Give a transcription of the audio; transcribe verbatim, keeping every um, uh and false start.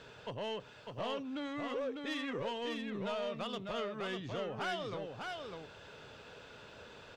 Oh, a new hero, developers, oh, hello, hello.